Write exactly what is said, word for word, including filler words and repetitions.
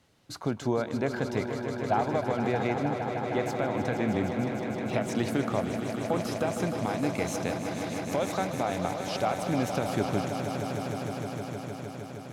Kultur in der Kritik. Darüber wollen wir reden, jetzt bei Unter den Linden. Herzlich willkommen. Und das sind meine Gäste. Wolfgang Weimer, Staatsminister für Kultur.